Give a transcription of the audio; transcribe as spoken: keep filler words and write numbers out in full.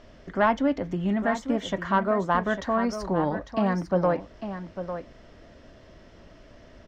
Graduate of the University of Chicago Laboratory School and Beloit.